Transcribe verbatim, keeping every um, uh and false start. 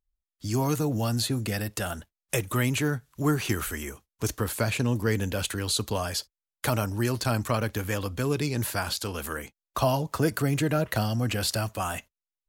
You're the ones who get it done. At Grainger, we're here for you with professional-grade industrial supplies. Count on real-time product availability and fast delivery. Call, click Grainger dot com, or just stop by.